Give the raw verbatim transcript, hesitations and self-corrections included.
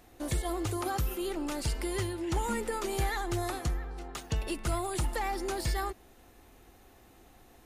No chão tu afirmas que muito me ama, e com os pés no chão